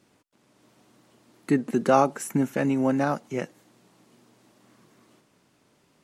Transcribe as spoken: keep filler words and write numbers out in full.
Did the dog sniff anyone out yet?